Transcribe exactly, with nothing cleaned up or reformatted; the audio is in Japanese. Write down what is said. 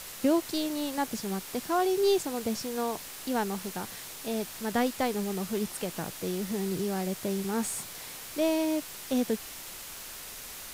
病気になってしまって、代わりにその弟子の岩の符が、えーまあ、大体のものを振り付けたっていう風に言われています。で、えーと